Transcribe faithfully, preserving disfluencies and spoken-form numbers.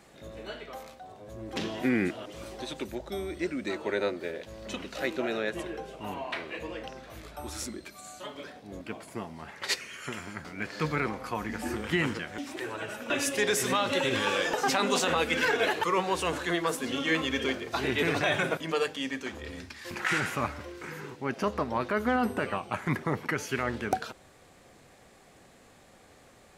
うん。でちょっと僕 エル でこれなんでちょっとタイトめのやつ、うん、おすすめです。もうギャップツアーうまい。レッドブルの香りがすっげえんじゃん。ステルスマーケティングじゃない、ちゃんとしたマーケティングでプロモーション含みますって右上に入れといて、今だけ入れといて。さ、おいちょっと若くなったかなんか知らんけど。